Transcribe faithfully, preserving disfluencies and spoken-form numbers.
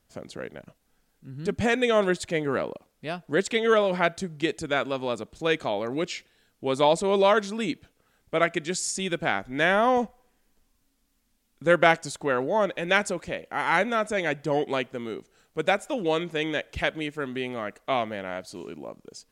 offense right now. Mm-hmm. Depending on Rich Scangarello. Yeah. Rich Scangarello had to get to that level as a play caller, which was also a large leap, but I could just see the path. Now they're back to square one, and that's okay. I- I'm not saying I don't like the move, but that's the one thing that kept me from being like, oh, man, I absolutely love this.